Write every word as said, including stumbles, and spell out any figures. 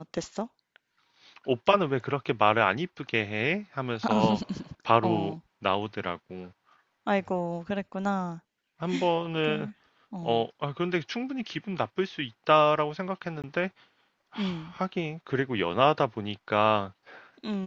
어땠어? 오빠는 왜 그렇게 말을 안 이쁘게 해? 하면서 바로 어, 나오더라고. 아이고, 그랬구나. 한 번은, 그래, 어, 어, 아, 근데 충분히 기분 나쁠 수 있다라고 생각했는데, 음, 하- 하긴, 그리고 연하다 보니까, 음,